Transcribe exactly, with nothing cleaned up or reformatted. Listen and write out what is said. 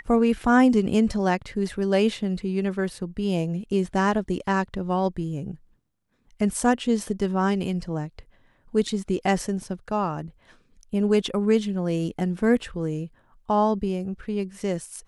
For we find an intellect whose relation to universal being is that of the act of all being. And such is the divine intellect, which is the essence of God, in which originally and virtually all being pre-exists